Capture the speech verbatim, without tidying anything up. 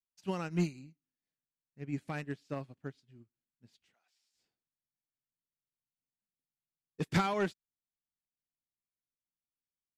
This one on me. Maybe you find yourself a person who mistrusts. If power